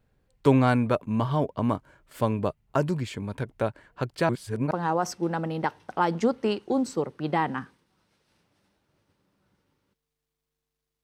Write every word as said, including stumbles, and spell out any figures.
ꯇꯣꯉꯥꯟꯕ ꯃꯍꯥꯎ ꯑꯃ ꯐꯪꯕ ꯑꯗꯨꯒꯤꯁꯨ ꯃꯊꯛꯇ ꯍꯛꯆꯥꯡ pengawas guna menindaklanjuti unsur pidana.